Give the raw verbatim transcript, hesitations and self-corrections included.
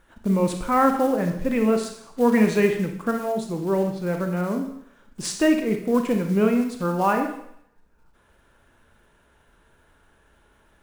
the most powerful and pitiless organization of criminals the world has ever known, the stake a fortune of millions, her life.